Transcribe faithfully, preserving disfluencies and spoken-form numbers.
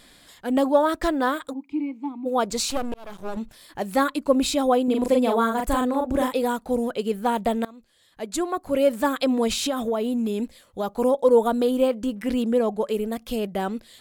Naguo wa kana gukire thaa mugwanja cia miaraho thaa ikumi cia hwaini muthenya wa gatano mbura igakorwo igithandana. Juma kuri thaa imwe cia hwaini ugakorwo urugameire degree mirongo iri na kenda